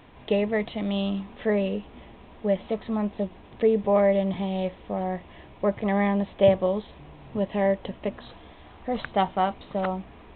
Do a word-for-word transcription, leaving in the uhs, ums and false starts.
gave her to me free with six months of free board and hay for working around the stables with her to fix her stuff up. So